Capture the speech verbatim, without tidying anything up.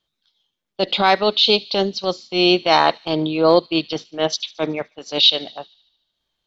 The tribal chieftains will see that and you'll be dismissed from your position of